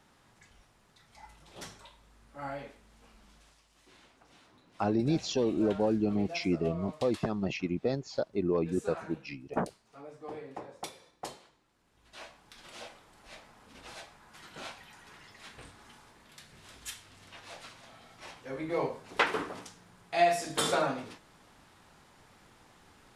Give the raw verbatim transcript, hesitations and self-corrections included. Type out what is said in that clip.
All'inizio lo vogliono uccidere, ma poi Fiamma ci ripensa e lo aiuta a fuggire. There we go. Acid Pisani.